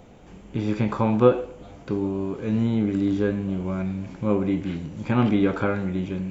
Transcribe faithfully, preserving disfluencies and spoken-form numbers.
if you can convert to any religion you want what would it be it cannot be your current religion